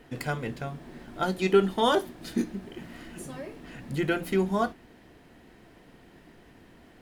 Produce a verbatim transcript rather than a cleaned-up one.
You come and talk. Ah, you don't hot? Sorry? You don't feel hot?